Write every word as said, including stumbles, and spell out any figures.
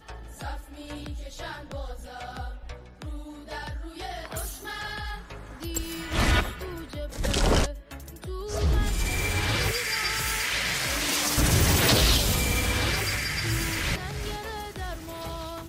صف میکشن بازم رو در روی دشمن دیرش تو جبهه تو سنگره درمان